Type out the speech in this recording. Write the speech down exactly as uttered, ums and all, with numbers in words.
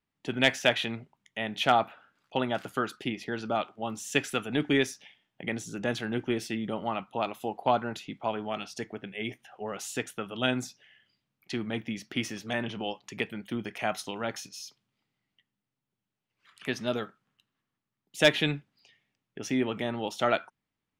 to the next section and chop, pulling out the first piece. Here's about one-sixth of the nucleus. Again, this is a denser nucleus, so you don't want to pull out a full quadrant. You probably want to stick with an eighth or a sixth of the lens to make these pieces manageable to get them through the capsule rhexis. Here's another section. You'll see, again, we'll start out